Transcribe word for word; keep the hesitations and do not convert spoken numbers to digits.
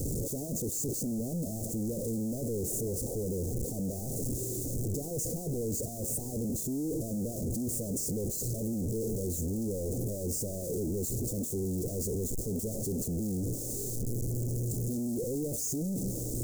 The Giants are six and one after yet another fourth quarter comeback. The Dallas Cowboys are five and two, and that defense looks every bit as real as uh, it was potentially, as it was projected to be. In the A F C,